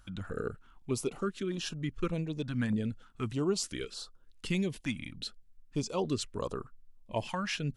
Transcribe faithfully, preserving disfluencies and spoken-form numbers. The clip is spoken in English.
to her was that Hercules should be put under the dominion of Eurystheus, king of Thebes, his eldest brother, a harsh and